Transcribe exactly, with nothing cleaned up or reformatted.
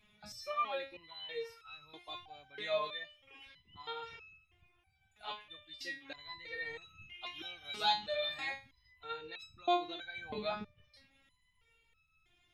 अस्सलाम वालेकुम guys, I hope आप बढ़िया होगे। आप जो पीछे दरगाह देख रहे हैं अब्दुल रज़ाक दरगाह है, नेक्स्ट ब्लॉग उधर का ही होगा।